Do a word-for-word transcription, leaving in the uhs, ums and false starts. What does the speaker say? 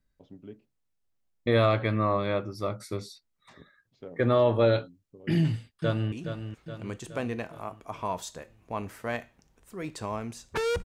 aus dem Blick. Ja, genau, ja, du sagst es. Ist ja, Genau, weil dann, dann, dann, And we're just bending it up a half step. One fret, three times.